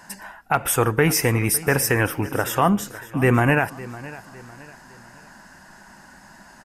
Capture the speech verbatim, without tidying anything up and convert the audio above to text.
absorbeixen i dispersen els ultrasons de manera